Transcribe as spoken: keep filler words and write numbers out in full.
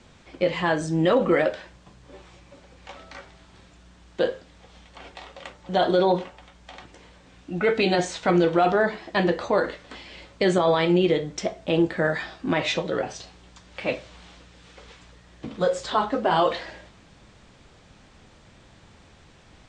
It has no grip, but that little grippiness from the rubber and the cork is all I needed to anchor my shoulder rest. Okay, let's talk about